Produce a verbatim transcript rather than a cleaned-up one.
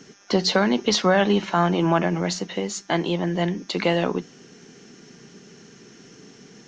The turnip is rarely found in modern recipes, and even then together with